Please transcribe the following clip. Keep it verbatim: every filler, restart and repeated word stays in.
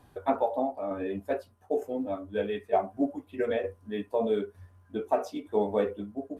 importante, hein, et une fatigue profonde. Hein. Vous allez faire beaucoup de kilomètres. Les temps de, de pratique vont être beaucoup